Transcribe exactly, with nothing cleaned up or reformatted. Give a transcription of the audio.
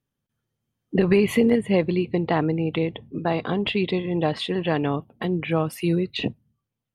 The basin is heavily contaminated by untreated industrial runoff and raw sewage.